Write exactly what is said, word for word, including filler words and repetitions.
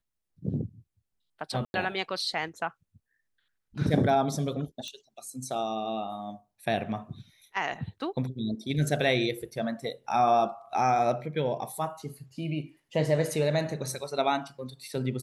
Faccio appello alla mia coscienza. Mi sembra, mi sembra comunque una scelta abbastanza ferma. Eh, tu? Complimenti. Io non saprei effettivamente a, a- proprio a fatti effettivi, cioè se avessi veramente questa cosa davanti con tutti i soldi